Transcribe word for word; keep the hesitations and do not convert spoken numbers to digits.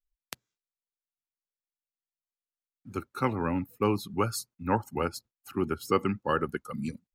The Calderon flows west-northwest through the southern part of the commune.